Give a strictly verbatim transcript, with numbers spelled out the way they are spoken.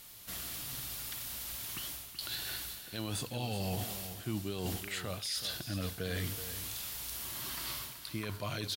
and with all who will trust and obey. He abides